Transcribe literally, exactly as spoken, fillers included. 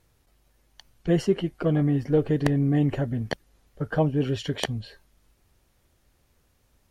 Basic economy is located in main cabin, but comes with restrictions.